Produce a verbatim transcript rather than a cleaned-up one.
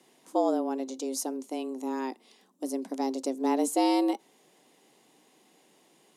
I wanted to do something that was in preventative medicine.